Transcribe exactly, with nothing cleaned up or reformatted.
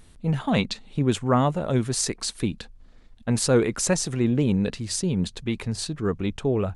In height, he was rather over six feet, and so excessively lean that he seemed to be considerably taller.